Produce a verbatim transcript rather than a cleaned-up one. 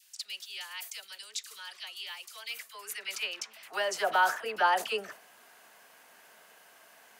में किया एक्टर मनोज कुमार का ये आइकॉनिक पोज इमिटेट वेल जब आखिरी बार किंग